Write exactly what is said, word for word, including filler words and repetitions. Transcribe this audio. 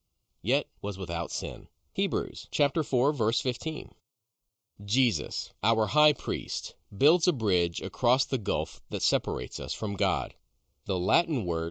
yet was without sin. Hebrews chapter four, verse fifteen. Jesus, our high priest, builds a bridge across the gulf that separates us from God. The Latin word